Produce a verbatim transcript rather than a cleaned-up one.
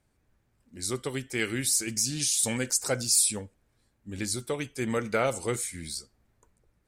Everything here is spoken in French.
Les autorités russes exigent son extradition, mais les autorités moldaves refusent.